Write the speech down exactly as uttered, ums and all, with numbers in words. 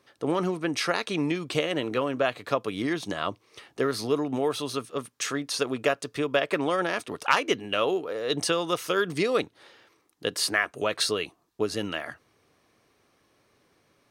the one who've been tracking New Canon going back a couple years now, there was little morsels of, of treats that we got to peel back and learn afterwards. I didn't know until the third viewing that Snap Wexley was in there.